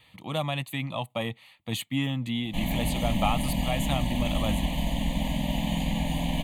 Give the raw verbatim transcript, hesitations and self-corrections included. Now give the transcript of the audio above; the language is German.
Oder meinetwegen auch bei, bei Spielen, die, die vielleicht sogar einen Basispreis haben, die man aber